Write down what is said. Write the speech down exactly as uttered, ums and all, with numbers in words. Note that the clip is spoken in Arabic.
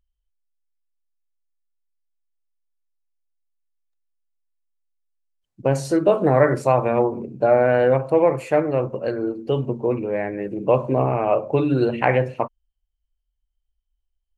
بس البطنة يا راجل صعب أوي، ده يعتبر شامل الطب كله، يعني البطنة كل حاجة